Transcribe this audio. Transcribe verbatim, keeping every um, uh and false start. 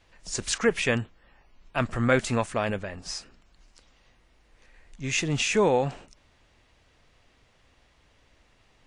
subscription, and promoting offline events. You should ensure